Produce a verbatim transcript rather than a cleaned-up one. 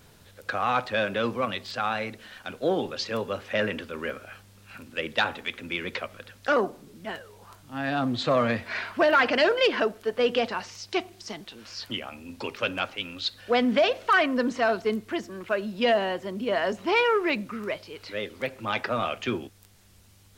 The car turned over on its side, and all the silver fell into the river. They doubt if it can be recovered. Oh, no. I am sorry. Well, I can only hope that they get a stiff sentence. Young good-for-nothings. When they find themselves in prison for years and years, they'll regret it. They wrecked my car, too.